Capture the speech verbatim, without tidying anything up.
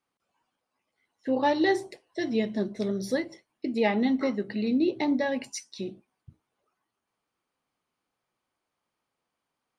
Tuɣal-as-d tadyant n tlemẓit i d-yeɛnan tadukli-nni anda i yettekki.